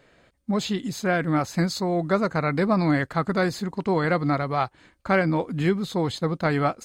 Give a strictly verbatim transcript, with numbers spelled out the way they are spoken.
もしイスラエルが戦争をガザからレバノンへ拡大することを選ぶならば、彼の重武装した部隊は